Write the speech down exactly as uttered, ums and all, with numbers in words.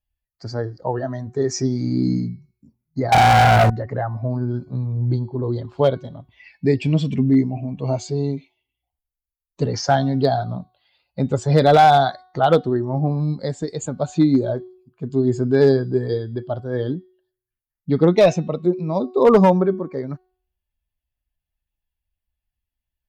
Entonces, obviamente, sí, ya, ya creamos un, un vínculo bien fuerte, ¿no? De hecho, nosotros vivimos juntos hace tres años ya, ¿no? Entonces era la, claro, tuvimos un, ese, esa pasividad que tú dices de, de, de parte de él. Yo creo que hace parte, no todos los hombres, porque hay unos